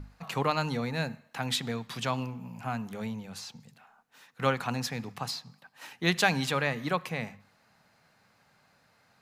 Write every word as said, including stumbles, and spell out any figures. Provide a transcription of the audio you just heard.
결혼한 여인은 당시 매우 부정한 여인이었습니다. 그럴 가능성이 높았습니다. 일 장 이 절에 이렇게